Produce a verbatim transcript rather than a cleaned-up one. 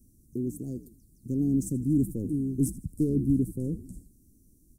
It was like, the land is so beautiful. Mm. It's very beautiful.